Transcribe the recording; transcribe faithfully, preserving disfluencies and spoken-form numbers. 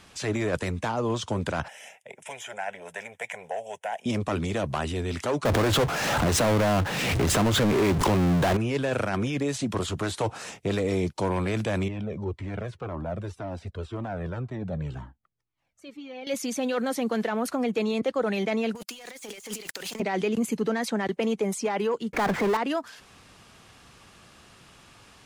serie de atentados contra eh, funcionarios del IMPEC en Bogotá y en Palmira, Valle del Cauca. Por eso, a esa hora estamos en, eh, con Daniela Ramírez y, por supuesto, el eh, coronel Daniel Gutiérrez para hablar de esta situación. Adelante, Daniela. Sí, Fidel, sí, señor, nos encontramos con el teniente coronel Daniel Gutiérrez, él es el director general del Instituto Nacional Penitenciario y Carcelario.